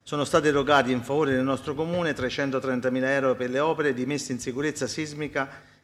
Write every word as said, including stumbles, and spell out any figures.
Sono stati erogati in favore del nostro Comune trecentotrentamila euro per le opere di messa in sicurezza sismica